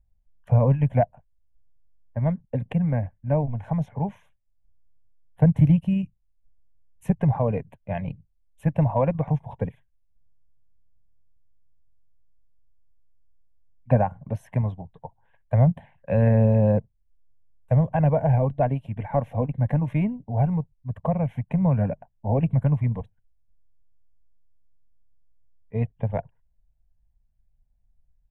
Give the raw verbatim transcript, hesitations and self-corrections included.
فهقول لك لا. تمام. الكلمه لو من خمس حروف فانت ليكي ست محاولات، يعني ست محاولات بحروف مختلفه. جدع، بس كده مظبوط اه. تمام. آه، تمام. انا بقى هرد عليكي بالحرف، هقول لك مكانه فين وهل مت- متكرر في الكلمه ولا لا، وهقول لك مكانه فين برضه. اتفقنا.